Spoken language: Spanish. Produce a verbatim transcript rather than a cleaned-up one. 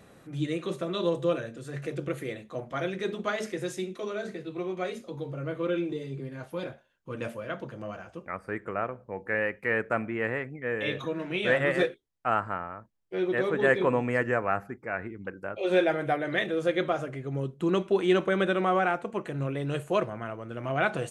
viene costando dos dólares. Entonces, ¿qué tú prefieres? ¿Comprar el que tu país, que es de cinco dólares, que es tu propio país, o comprar mejor el de, que viene de afuera? O el de afuera, porque es más barato. Ah, sí, claro. Porque que también es, eh, Economía. es- es- Entonces, ajá. eh, todo Eso ya es porque- economía ya básica, y en verdad. Entonces, lamentablemente, entonces, ¿qué pasa? Que como tú no, pu- ellos no pueden meterlo más barato porque no, le, no hay forma, mano. Cuando lo más barato es